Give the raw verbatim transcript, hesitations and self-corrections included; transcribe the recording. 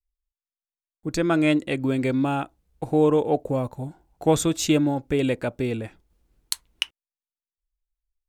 Kute mang'eny e gwenge ma oro okwako koso chiemo pile ka pile